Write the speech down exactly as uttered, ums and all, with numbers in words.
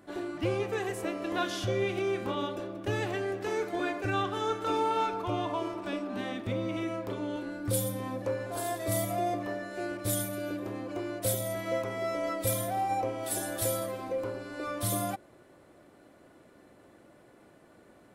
Diveset lasciva tente que grata compende virtum.